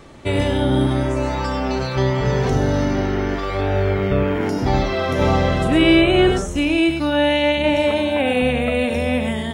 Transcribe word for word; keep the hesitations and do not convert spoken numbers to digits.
Dream secret.